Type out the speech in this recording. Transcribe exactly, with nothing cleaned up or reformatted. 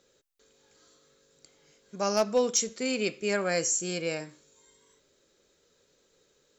балабол четыре первая серия